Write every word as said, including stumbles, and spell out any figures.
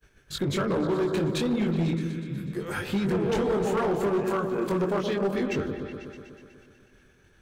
His concern is will it continue to be heaving to and fro for, for, for the foreseeable future?